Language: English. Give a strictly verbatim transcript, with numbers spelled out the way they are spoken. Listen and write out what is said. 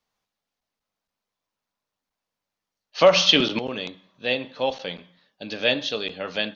First she was moaning, then coughing, and eventually her ventilation